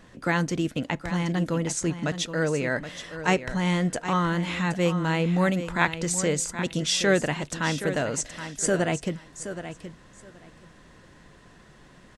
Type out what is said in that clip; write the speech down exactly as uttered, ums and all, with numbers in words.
Grounded evening. I planned on going to sleep much earlier. I planned on having my morning practices, making sure that I had time for those so that I could